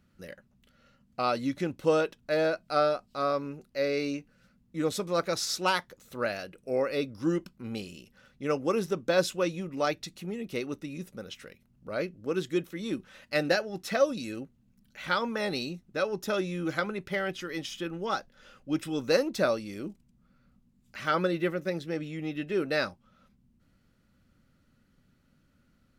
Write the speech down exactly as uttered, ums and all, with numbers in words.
there. Uh, you can put a, a, um, a, you know, something like a Slack thread or a group me. You know, what is the best way you'd like to communicate with the youth ministry, right? What is good for you? And that will tell you how many, that will tell you how many parents are interested in what, which will then tell you how many different things maybe you need to do. Now,